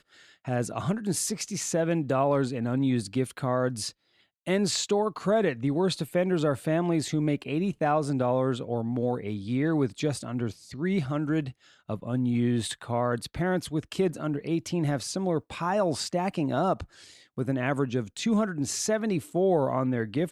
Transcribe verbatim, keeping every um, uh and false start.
has one hundred sixty-seven dollars in unused gift cards and store credit. The worst offenders are families who make eighty thousand dollars or more a year with just under three hundred of unused cards. Parents with kids under eighteen have similar piles stacking up with an average of two hundred seventy-four on their gift